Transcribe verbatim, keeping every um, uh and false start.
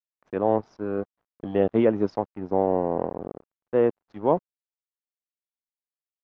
d'excellence, euh, les réalisations qu'ils ont faites, tu vois.